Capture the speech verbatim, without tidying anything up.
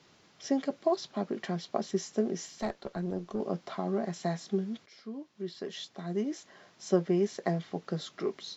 Singapore's public transport system is set to undergo a thorough assessment through research studies surveys and focus groups